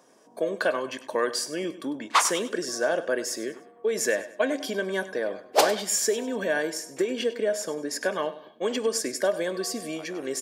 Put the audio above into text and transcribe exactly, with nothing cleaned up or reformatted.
com um canal de cortes no YouTube sem precisar aparecer? Pois é, olha aqui na minha tela, mais de cem mil reais desde a criação desse canal, onde você está vendo esse vídeo nesse